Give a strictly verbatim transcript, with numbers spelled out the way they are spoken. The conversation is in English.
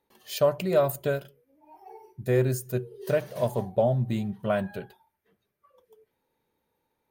Shortly after, there is the threat of a bomb being planted.